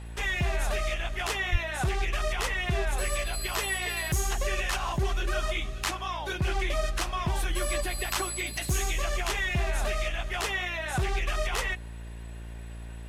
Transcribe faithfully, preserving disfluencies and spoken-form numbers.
Yeah, stick it up, yo. Yeah, stick it up, yo. Yeah, stick it up, yo. Yeah, I did it all for the nookie. Come on, the nookie. Come on, so you can take that cookie and stick it up, yo. Yeah, stick it up, yo. Yeah, stick it up, yo.